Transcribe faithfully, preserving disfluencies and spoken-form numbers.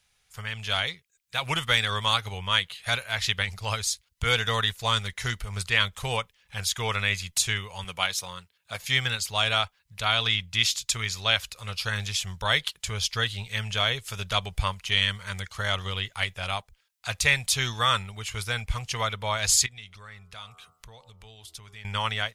from M J. That would have been a remarkable make had it actually been close. Bird had already flown the coop and was down court and scored an easy two on the baseline. A few minutes later, Daly dished to his left on a transition break to a streaking M J for the double pump jam, and the crowd really ate that up. A ten two run, which was then punctuated by a Sydney Green dunk, brought the Bulls to within ninety-eight